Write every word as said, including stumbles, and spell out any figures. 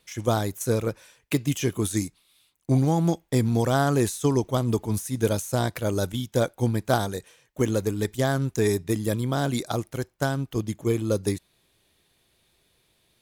Schweitzer, che dice così: «Un uomo è morale solo quando considera sacra la vita come tale, quella delle piante e degli animali altrettanto di quella dei